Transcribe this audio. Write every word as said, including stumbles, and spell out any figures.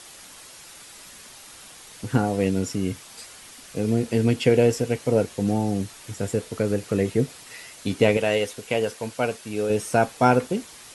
Ah, bueno, sí. Es muy, es muy chévere a veces recordar como esas épocas del colegio y te agradezco que hayas compartido esa parte